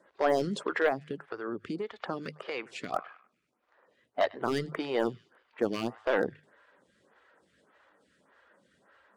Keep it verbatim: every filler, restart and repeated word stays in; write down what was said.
Plans were drafted for the repeated atomic cave shot at nine p m July third.